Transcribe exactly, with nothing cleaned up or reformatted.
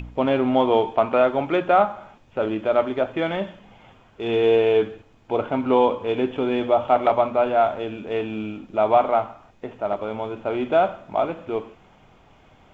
poner un modo pantalla completa, deshabilitar aplicaciones. Eh, por ejemplo, el hecho de bajar la pantalla, el, el, la barra esta la podemos deshabilitar, ¿vale? Esto